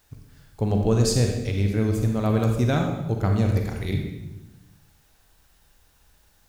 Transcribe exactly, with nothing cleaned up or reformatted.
como puede ser el ir reduciendo la velocidad o cambiar de carril.